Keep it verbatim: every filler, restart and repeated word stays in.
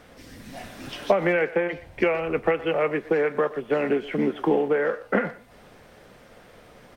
I mean, I think uh, the president obviously had representatives from the school there.